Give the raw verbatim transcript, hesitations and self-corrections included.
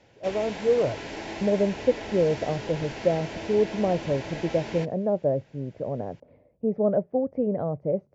around Europe. More than six years after his death, George Michael could be getting another huge honour. He's one of fourteen artists